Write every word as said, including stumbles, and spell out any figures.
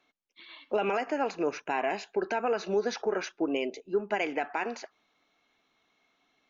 La maleta dels meus pares portava les mudes corresponents i un parell de pans